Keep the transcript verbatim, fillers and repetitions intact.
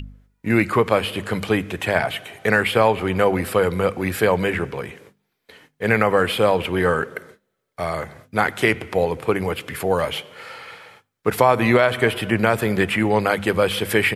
You equip us to complete the task. In ourselves, we know we fail, we fail miserably. In and of ourselves, we are uh, not capable of putting what's before us. But Father, you ask us to do nothing that you will not give us sufficient